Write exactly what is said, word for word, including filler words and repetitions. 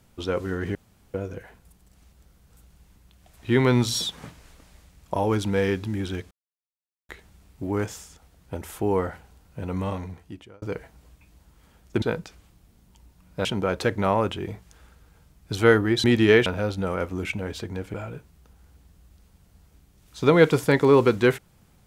Was that we were here together. Humans always made music with and for and among each other. The action by technology is very recent. Mediation has no evolutionary significance about it. So then we have to think a little bit different.